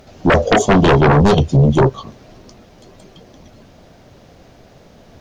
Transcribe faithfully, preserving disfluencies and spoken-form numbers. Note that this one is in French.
La profondeur de la mer était médiocre.